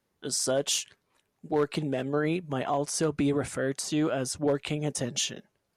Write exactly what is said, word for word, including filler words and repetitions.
As such, working memory might also be referred to as working attention.